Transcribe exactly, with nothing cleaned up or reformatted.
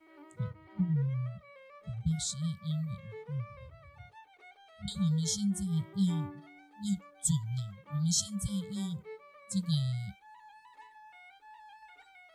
那十二因缘，那我们现在要要转了，我们现在要这个